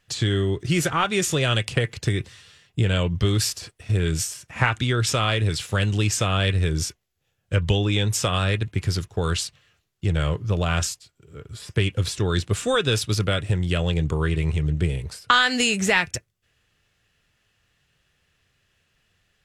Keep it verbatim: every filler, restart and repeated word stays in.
to, he's obviously on a kick to, you know, boost his happier side, his friendly side, his ebullient side, because of course, you know, the last spate of stories before this was about him yelling and berating human beings. On the exact